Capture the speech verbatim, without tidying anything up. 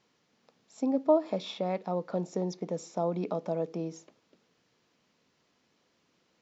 Singapore has shared our concerns with the Saudi authorities